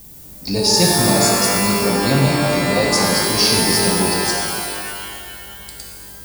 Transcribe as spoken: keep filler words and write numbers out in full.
Для всех нас основной проблемой является растущая безработица.